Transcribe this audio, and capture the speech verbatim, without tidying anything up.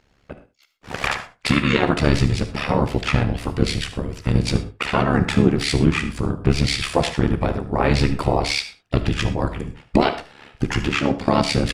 T V advertising is a powerful channel for business growth, and it's a counterintuitive solution for businesses frustrated by the rising costs of digital marketing. But the traditional process